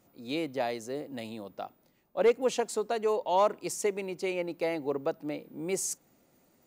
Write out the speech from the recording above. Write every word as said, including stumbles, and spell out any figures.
ये जायज़ नहीं होता। और एक वो शख्स होता है जो और इससे भी नीचे, यानी कहें गुर्बत में, मिस